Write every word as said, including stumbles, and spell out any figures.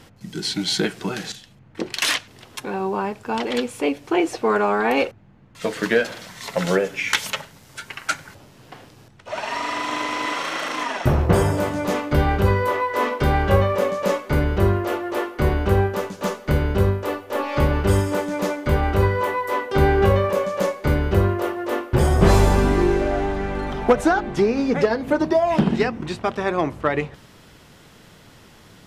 Keep this in a safe place. Oh, I've got a safe place for it, all right. Don't forget, I'm rich. What's up, D? You done for the day? Yep, we're just about to head home, Freddy.